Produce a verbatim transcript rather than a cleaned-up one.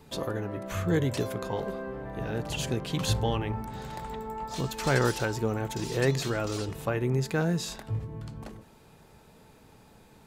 are going to be pretty difficult. Yeah, it's just going to keep spawning. So let's prioritize going after the eggs rather than fighting these guys.